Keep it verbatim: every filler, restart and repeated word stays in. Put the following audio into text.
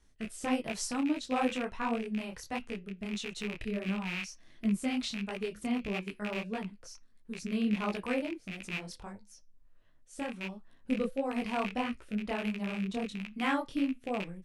At sight of so much larger a power than they expected would venture to appear in arms, and sanctioned by the example of the Earl of Lennox, whose name held a great influence in those parts. Several, who before had held back from doubting their own judgment, now came forward,